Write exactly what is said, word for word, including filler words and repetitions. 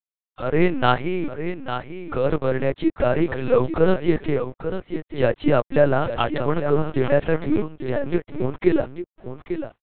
अरे नाही अरे नाही कर भरण्याची तारीख लवकरच येते लवकरच येते याची आपल्याला आठवण करून देण्यासाठी त्यांनी फोन केला फोन केला